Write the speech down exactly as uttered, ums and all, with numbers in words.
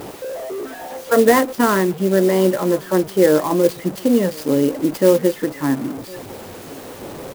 From that time, he remained on the frontier almost continuously until his retirement.